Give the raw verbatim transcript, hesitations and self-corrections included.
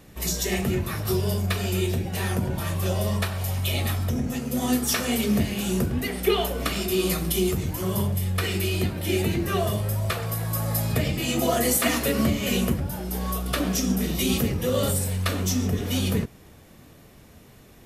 This jacket, my gold kid, you down on my door, and I'm doing one twenty, man. Let's go. Baby, I'm giving up. Baby, I'm giving up. Baby, what is happening? Don't you believe in us? Don't you believe in